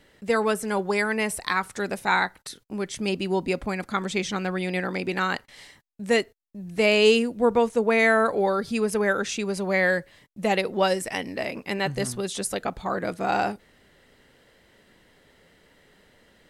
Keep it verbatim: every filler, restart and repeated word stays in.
there was an awareness after the fact, which maybe will be a point of conversation on the reunion or maybe not, that they were both aware, or he was aware or she was aware that it was ending, and that mm-hmm. this was just like a part of a